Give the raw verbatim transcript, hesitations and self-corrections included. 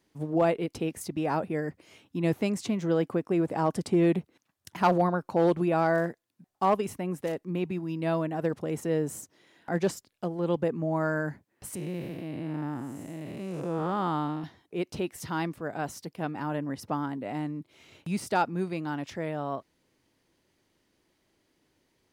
what it takes to be out here. You know, things change really quickly with altitude, how warm or cold we are. All these things that maybe we know in other places are just a little bit more. It takes time for us to come out and respond. And you stop moving on a trail.